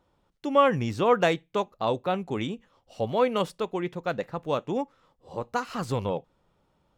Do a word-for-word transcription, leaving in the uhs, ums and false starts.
তোমাৰ নিজৰ দায়িত্বক আওকাণ কৰি সময় নষ্ট কৰি থকা দেখা পোৱাটো হতাশাজনক।